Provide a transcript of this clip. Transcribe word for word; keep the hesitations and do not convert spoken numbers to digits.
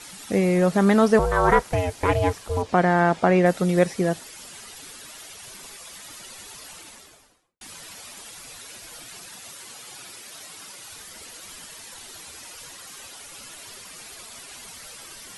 Eh, o sea, menos de una hora te, te guías como para, para ir a tu universidad.